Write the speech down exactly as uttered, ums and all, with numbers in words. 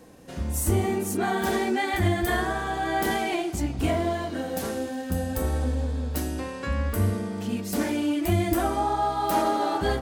Since my man and I ain't together, keeps raining.